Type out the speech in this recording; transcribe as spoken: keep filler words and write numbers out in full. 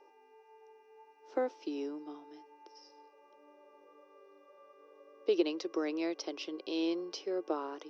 for a few moments. Beginning to bring your attention into your body.